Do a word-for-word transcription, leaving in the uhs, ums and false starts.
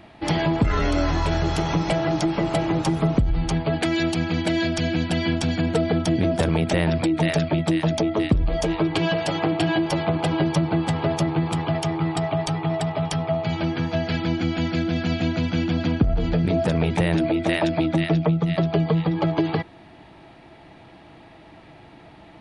Intermitent. Intermitent.